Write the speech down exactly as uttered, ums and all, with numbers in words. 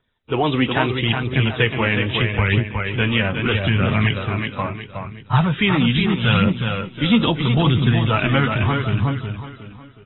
The ones we the can ones keep can in a safe way and a cheap way, then yeah, then let's yeah, do that. That makes sense. I have a feeling you need to you need to open the borders to these like American hunters.